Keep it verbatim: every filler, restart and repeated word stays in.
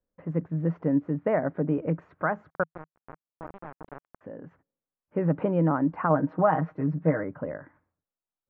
His existence is there for the express purposes. His opinion on Talents West is very clear.